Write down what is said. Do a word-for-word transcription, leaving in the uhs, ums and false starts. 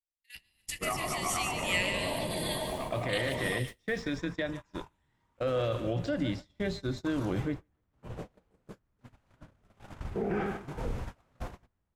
这个就是心理啊。OK OK， 确实是这样子。呃，我这里确实是我会。